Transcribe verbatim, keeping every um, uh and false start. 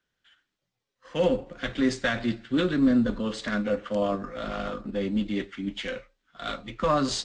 hope at least that it will remain the gold standard for uh, the immediate future, uh, because